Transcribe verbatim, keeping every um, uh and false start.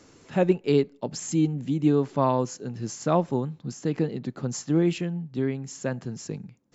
Having eight obscene video files in his cell phone was taken into consideration during sentencing.